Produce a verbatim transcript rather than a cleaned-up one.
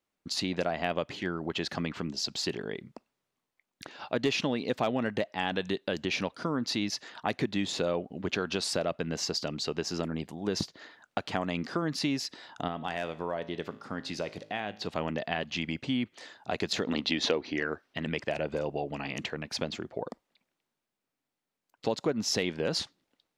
see that I have up here, which is coming from the subsidiary. Additionally, if I wanted to add ad additional currencies, I could do so, which are just set up in the system. So this is underneath list accounting currencies. Um, I have a variety of different currencies I could add. So if I wanted to add G B P, I could certainly do so here and make that available when I enter an expense report. So let's go ahead and save this.